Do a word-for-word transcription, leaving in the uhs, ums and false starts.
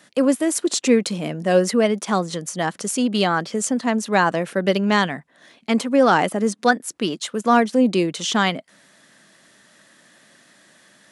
It was this which drew to him those who had intelligence enough to see beyond his sometimes rather forbidding manner, and to realize that his blunt speech was largely due to shyness.